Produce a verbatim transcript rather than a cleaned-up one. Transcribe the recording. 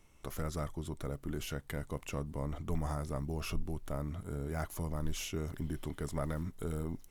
a felzárkózó településekkel kapcsolatban, Domaházán, Borsod-Bótán, Jákfalván is indítunk, ez már nem